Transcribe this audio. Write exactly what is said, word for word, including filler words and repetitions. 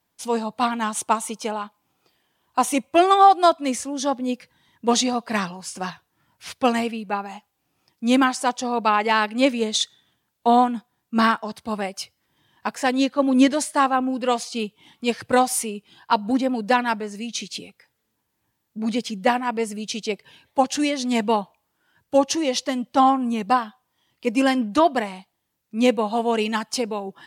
svojho Pána a Spasiteľa. A si plnohodnotný služobník Božieho kráľovstva v plnej výbave. Nemáš sa čoho báť a ak nevieš, on má odpoveď. Ak sa niekomu nedostáva múdrosti, nech prosí a bude mu daná bez výčitiek. Bude ti daná bez výčitiek. Počuješ nebo? Počuješ ten tón neba? Kedy len dobré nebo hovorí nad tebou